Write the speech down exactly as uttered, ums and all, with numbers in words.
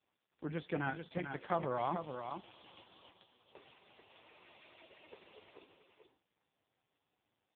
We're just going to take the cover off. Cover off.